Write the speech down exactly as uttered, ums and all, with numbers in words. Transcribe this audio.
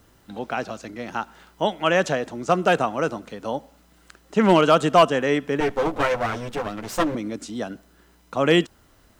唔好解錯聖經嚇。好，我哋一齊同心低頭，我哋同祈禱。天父，我哋再一次多謝你，俾你寶貴話語作為我哋生命嘅指引。求你